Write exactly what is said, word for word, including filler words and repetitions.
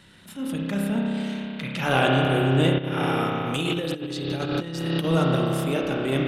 FENCAZA, que cada año reúne a miles de visitantes de toda Andalucía, también